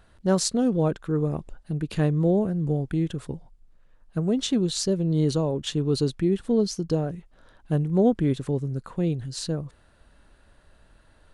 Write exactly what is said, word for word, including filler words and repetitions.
Now Snow White grew up and became more and more beautiful, and when she was seven years old she was as beautiful as the day, and more beautiful than the Queen herself.